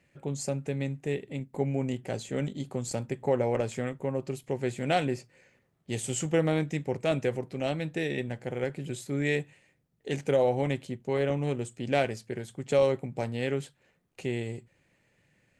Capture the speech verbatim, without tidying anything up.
constantemente en comunicación y constante colaboración con otros profesionales. Y esto es supremamente importante. Afortunadamente, en la carrera que yo estudié, el trabajo en equipo era uno de los pilares, pero he escuchado de compañeros que